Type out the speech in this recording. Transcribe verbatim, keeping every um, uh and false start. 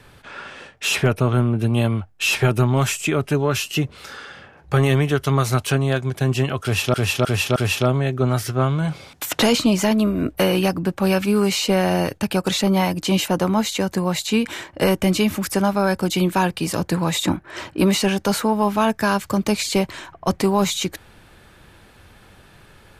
Światowym Dniem Świadomości Otyłości. Pani Emilio, to ma znaczenie, jak my ten dzień określa, określa, określa, określamy, jak go nazywamy? Wcześniej, zanim jakby pojawiły się takie określenia jak Dzień Świadomości Otyłości, ten dzień funkcjonował jako Dzień Walki z Otyłością. I myślę, że to słowo walka w kontekście otyłości,